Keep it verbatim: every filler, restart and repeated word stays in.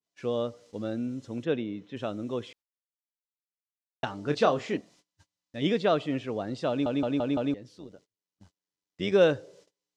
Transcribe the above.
说我们从这里至少能够学两个教训。那一个教训是玩笑，另外另外另外另外严肃的。第一个